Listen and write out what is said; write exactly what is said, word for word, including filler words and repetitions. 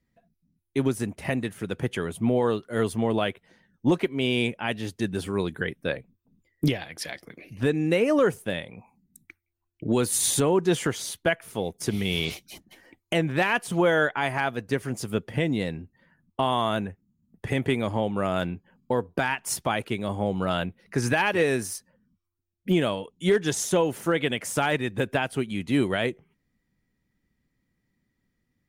it was intended for the pitcher. It was more, or it was more like, look at me, I just did this really great thing. Yeah, exactly. The Naylor thing was so disrespectful to me, and that's where I have a difference of opinion on pimping a home run or bat spiking a home run, because that is, you know, you're just so friggin' excited that that's what you do, right?